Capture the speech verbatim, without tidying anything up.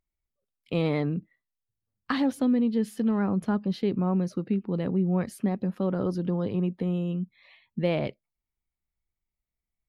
And I have so many just sitting around talking shit moments with people that we weren't snapping photos or doing anything that